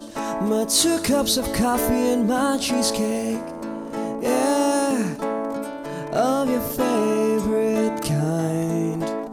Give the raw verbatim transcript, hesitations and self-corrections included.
My two cups of coffee and my cheesecake, yeah, of your favorite kind.